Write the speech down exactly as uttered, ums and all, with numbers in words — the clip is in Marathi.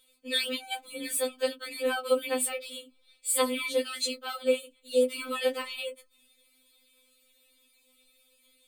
नाविन्यपूर्ण संकल्पना राबवण्यासाठी सगळ्या जगाची पावले येथे वळत आहेत.